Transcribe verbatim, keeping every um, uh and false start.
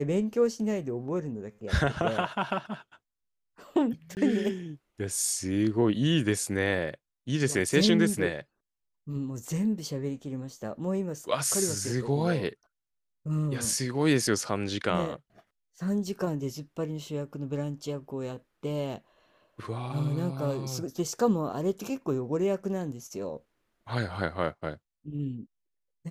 勉強しないで覚えるのだけやってて、本当にね、いや、すごいいいですね。いいでいすや、ね。青春で全す部、ね。うん、もう全部喋りきりました。もう今すっわ、かり忘れすたけど、ごい。ういや、ん。すごいですよ、3時ね、間。さんじかんで出っ張りの主役のブランチ役をやって、うあー、なんかすわごい。で、しかもあれって結構汚れ役なんですよ。はいはいはいはい。うん。